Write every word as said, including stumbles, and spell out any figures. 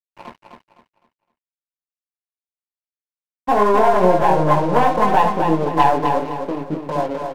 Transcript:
Hello, everybody. Welcome back to the